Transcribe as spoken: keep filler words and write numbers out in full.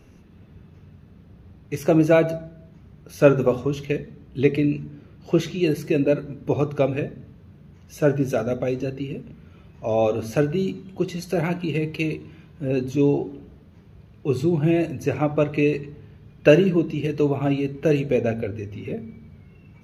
इसका मिजाज सर्द व खुश्क है, लेकिन खुश्की इसके अंदर बहुत कम है, सर्दी ज़्यादा पाई जाती है। और सर्दी कुछ इस तरह की है कि जो उज़ू हैं जहाँ पर के तरी होती है तो वहाँ ये तरी पैदा कर देती है।